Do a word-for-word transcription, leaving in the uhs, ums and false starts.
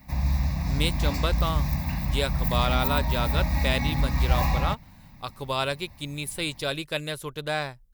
में चंभत आं जे अखबारा आह्‌ला जागत पैह्‌ली मंजला उप्परा अखबारा गी किन्नी स्हेई चाल्ली कन्नै सु'टदा ऐ।